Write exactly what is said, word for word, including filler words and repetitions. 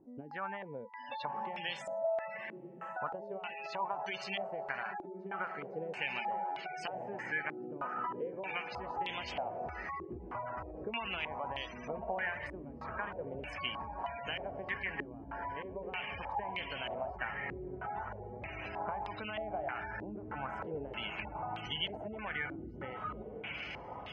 ラジオネーム食券です。私は小学いちねん生から中学いちねん生まで算数数学と英語を学習していました。公文の英語で文法や基礎がしっかりと身につき、大学受験では英語が得点源となりました。外国の映画や音楽も好きになり、イギリスにも留学して